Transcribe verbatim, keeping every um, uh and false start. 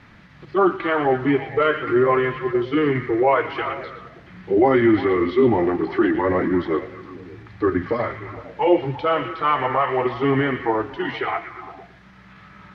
The third camera will be at the back of the audience with a zoom for wide shots. Well, why use a zoom on number three? Why not use a thirty-five? Oh, from time to time I might want to zoom in for a two-shot.